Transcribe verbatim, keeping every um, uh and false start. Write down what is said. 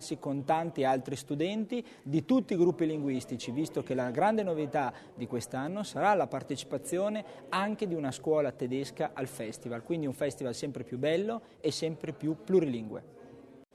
con tanti altri studenti di tutti i gruppi linguistici, visto che la grande novità di quest'anno sarà la partecipazione anche di una scuola tedesca al festival, quindi un festival sempre più bello e sempre più plurilingue.